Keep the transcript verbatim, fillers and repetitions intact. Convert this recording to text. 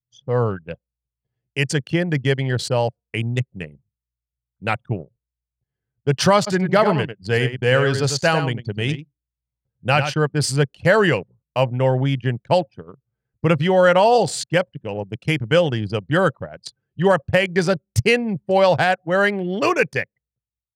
Absurd. It's akin to giving yourself a nickname. Not cool. The trust, trust in, in government, government Zabe, there is astounding, astounding to me. me. Not, Not sure if this is a carryover of Norwegian culture, but if you are at all skeptical of the capabilities of bureaucrats, you are pegged as a tinfoil hat wearing lunatic.